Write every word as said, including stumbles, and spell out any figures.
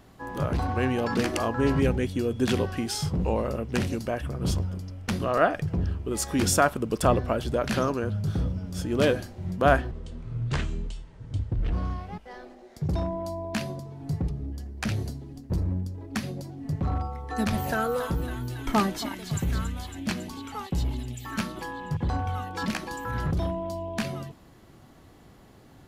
Uh, maybe I'll make I'll maybe I'll make you a digital piece, or I'll make you a background or something. All right. Well, it's Quia Sci for the Batala Project dot com, and see you later. Bye. The Batala Project.